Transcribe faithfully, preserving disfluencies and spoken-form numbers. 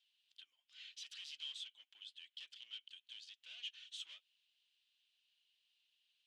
Cette résidence se compose de quatre immeubles de deux étages, soit